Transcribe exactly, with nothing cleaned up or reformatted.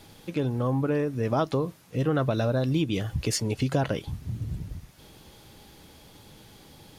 que el nombre de Bato era una palabra libia que significa rey.